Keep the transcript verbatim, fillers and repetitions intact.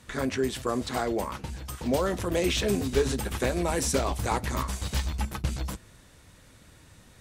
countries from Taiwan. For more information, visit defend thyself dot com.